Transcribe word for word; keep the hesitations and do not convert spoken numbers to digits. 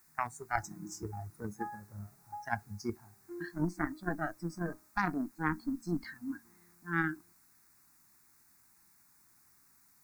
告诉大家一起来做这个的、呃、家庭祭坛。很想做的就是带领家庭祭坛嘛，那